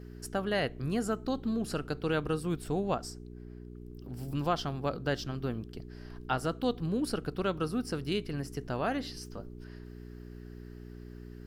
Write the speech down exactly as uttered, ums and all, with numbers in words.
вставляет не за тот мусор, который образуется у вас в вашем дачном домике, а за тот мусор, который образуется в деятельности товарищества,